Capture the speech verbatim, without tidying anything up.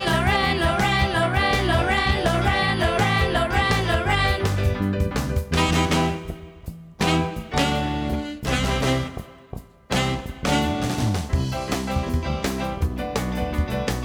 Lorraine, Lorraine, Lorraine, Lorraine, Lorraine, Lorraine, Lorraine, Lorraine.